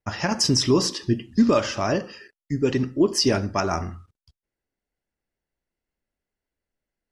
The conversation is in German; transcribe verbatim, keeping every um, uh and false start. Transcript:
Nach Herzenslust mit Überschall über den Ozean ballern.